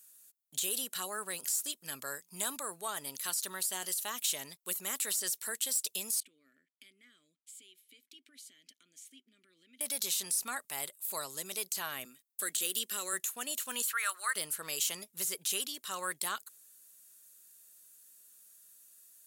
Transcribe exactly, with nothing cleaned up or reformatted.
J D Power ranks Sleep Number number one in customer satisfaction with mattresses purchased in-store. And now, save fifty percent on the Sleep Number Limited Edition Smart Bed for a limited time. For J D Power twenty twenty-three award information, visit j d power dot com.